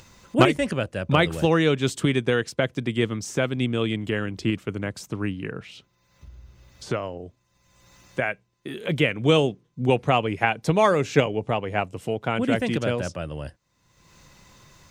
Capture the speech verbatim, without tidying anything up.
What Mike, do you think about that, by Mike the way? Florio just tweeted they're expected to give him seventy million dollars guaranteed for the next three years. So that, again, we'll, we'll probably have, tomorrow's show, we'll probably have the full contract details. What do you think details. about that, by the way?